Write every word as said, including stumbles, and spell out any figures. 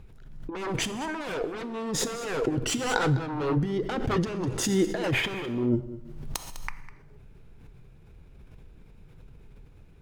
Nantwini no a wani nsa a otua adamma bi apagya ne ti a hwɛ n'anim.